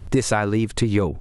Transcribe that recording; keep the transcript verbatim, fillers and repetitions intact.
This I leave to you.